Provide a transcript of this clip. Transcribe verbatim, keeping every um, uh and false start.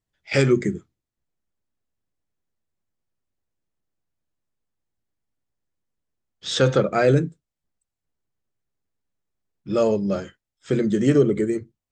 حلو كده. شاتر ايلاند. لا والله، فيلم جديد ولا قديم؟